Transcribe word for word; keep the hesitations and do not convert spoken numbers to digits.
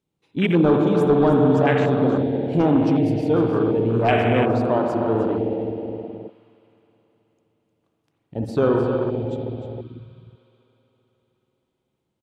Even though he's the one who's actually going to hand Jesus over, that he has no responsibility. And so,